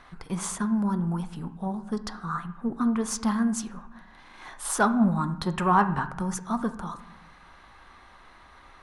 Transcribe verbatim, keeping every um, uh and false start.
is someone with you all the time who understands you, someone to drive back those other thoughts.